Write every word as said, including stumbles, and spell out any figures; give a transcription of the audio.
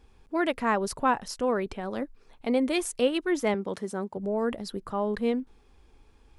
Mordecai was quite a storyteller, and in this Abe resembled his Uncle Mord, as we called him.